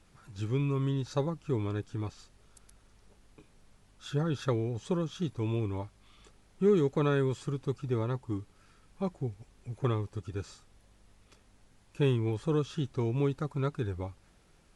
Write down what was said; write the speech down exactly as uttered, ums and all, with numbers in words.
自分の身に裁きを招きます。支配者を恐ろしいと思うのは、良い行いをするときではなく、悪を行うときです。権威を恐ろしいと思いたくなければ、